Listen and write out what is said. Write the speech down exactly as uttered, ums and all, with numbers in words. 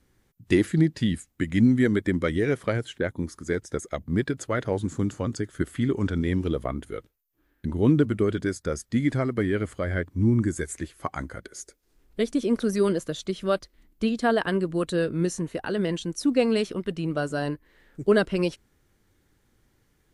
Definitiv beginnen wir mit dem Barrierefreiheitsstärkungsgesetz, das ab Mitte zweitausendfünfundzwanzig für viele Unternehmen relevant wird. Im Grunde bedeutet es, dass digitale Barrierefreiheit nun gesetzlich verankert ist. Richtig, Inklusion ist das Stichwort. Digitale Angebote müssen für alle Menschen zugänglich und bedienbar sein, unabhängig